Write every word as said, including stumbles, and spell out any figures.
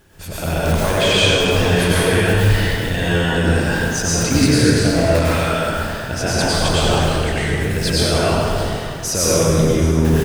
Uh, and uh, some teasers of uh, Sasquatch documentary as well. So you